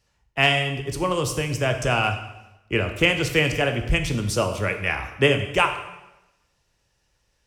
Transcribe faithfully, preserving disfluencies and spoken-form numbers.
And it's one of those things that, uh, you know, Kansas fans got to be pinching themselves right now. They have got